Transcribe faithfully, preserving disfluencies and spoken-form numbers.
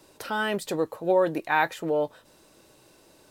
times to record the actual